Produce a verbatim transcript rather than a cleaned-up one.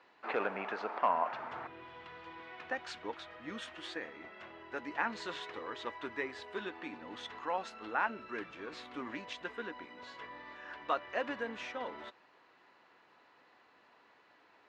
kilometers apart. Textbooks used to say that the ancestors of today's Filipinos crossed land bridges to reach the Philippines. But evidence shows